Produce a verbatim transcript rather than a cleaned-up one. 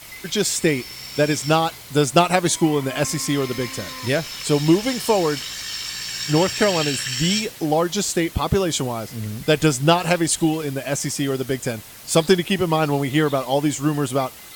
Just state that is not does not have a school in the S E C or the Big Ten. Yeah. So moving forward, North Carolina is the largest state population-wise mm-hmm. that does not have a school in the S E C or the Big Ten. Something to keep in mind when we hear about all these rumors about